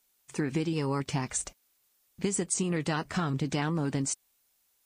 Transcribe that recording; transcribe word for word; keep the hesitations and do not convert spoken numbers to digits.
through video or text. Visit Scener dot com to download and